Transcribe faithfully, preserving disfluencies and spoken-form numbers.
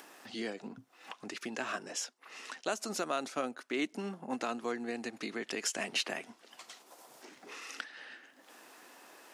Jürgen und ich bin der Hannes. Lasst uns am Anfang beten und dann wollen wir in den Bibeltext einsteigen.